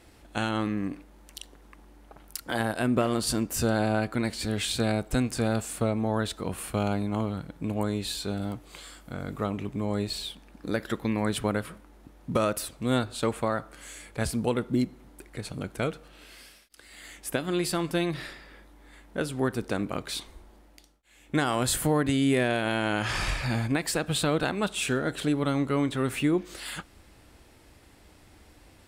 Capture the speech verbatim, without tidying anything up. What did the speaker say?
Um, uh, unbalanced uh, connectors uh, tend to have uh, more risk of uh, you know noise, uh, uh, ground loop noise, electrical noise, whatever. But uh, so far it hasn't bothered me. I guess I lucked out. It's definitely something that's worth the ten bucks. Now, as for the uh, next episode, I'm not sure actually what I'm going to review.